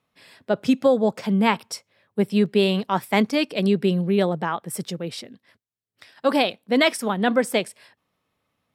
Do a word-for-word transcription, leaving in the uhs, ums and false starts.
but people will connect with you being authentic and you being real about the situation. Okay, the next one, number six,